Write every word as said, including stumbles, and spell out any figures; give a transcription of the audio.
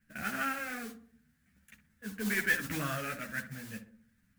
Uh, it's going to be a bit of blood. I don't recommend it.